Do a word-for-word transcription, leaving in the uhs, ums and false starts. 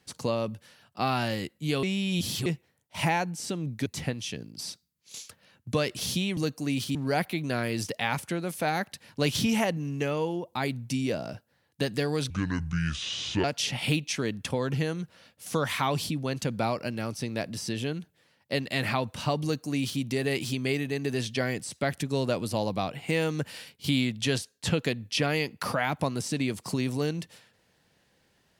club. Uh, you know, he had some good intentions, but he he recognized after the fact, like he had no idea that there was gonna be such hatred toward him for how he went about announcing that decision and, and how publicly he did it. He made it into this giant spectacle that was all about him. He just took a giant crap on the city of Cleveland.